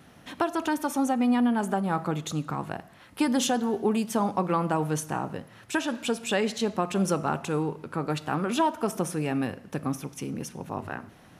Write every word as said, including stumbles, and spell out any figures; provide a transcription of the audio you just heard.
Bardzo często są zamieniane na zdania okolicznikowe. Kiedy szedł ulicą, oglądał wystawy. Przeszedł przez przejście, po czym zobaczył kogoś tam. Rzadko stosujemy te konstrukcje imiesłowowe.